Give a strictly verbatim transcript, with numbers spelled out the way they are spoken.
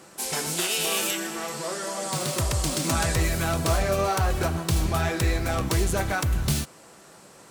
Малиновая вода, малиновый закат.